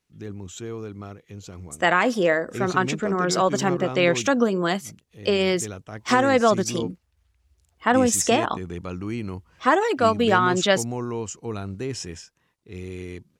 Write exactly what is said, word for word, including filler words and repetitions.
that I hear from entrepreneurs all the time that they are struggling with is, how do I build a team? How do I scale? How do I go beyond just